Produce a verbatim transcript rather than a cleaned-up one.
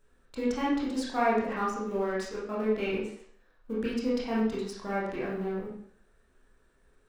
To attempt to describe the House of Lords of other days would be to attempt to describe the unknown.